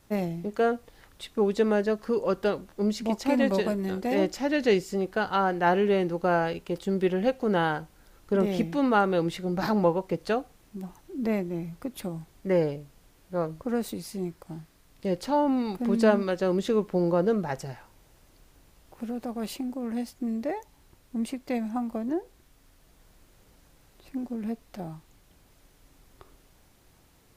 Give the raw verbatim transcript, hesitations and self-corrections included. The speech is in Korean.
네. 그러니까 집에 오자마자 그 어떤 음식이 차려져, 네, 차려져 있으니까 아 나를 위해 누가 이렇게 준비를 했구나. 그런 네. 기쁜 마음에 음식을 막 먹었겠죠? 뭐, 네네, 그렇죠. 네, 그럼 그럴 수 있으니까. 네, 처음 근... 보자마자 음식을 본 거는 맞아요. 그러다가 신고를 했는데 음식 때문에 한 거는 신고를 했다.